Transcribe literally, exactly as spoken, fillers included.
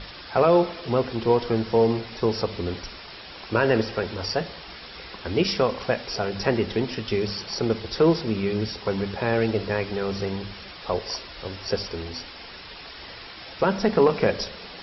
Hello and welcome to AutoInform Tool Supplement. My name is Frank Massey, and these short clips are intended to introduce some of the tools we use when repairing and diagnosing faults on systems. I'd like to take a look at